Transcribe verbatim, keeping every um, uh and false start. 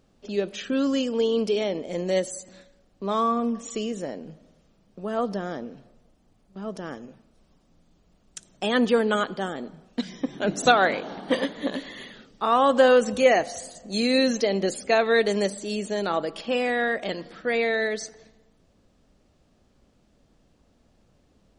You have truly leaned in in this long season. Well done. Well done. And you're not done. I'm sorry. All those gifts used and discovered in this season, all the care and prayers,